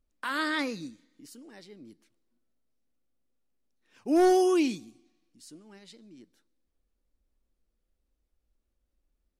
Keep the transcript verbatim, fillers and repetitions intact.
Ai, isso não é gemido. Ui, isso não é gemido.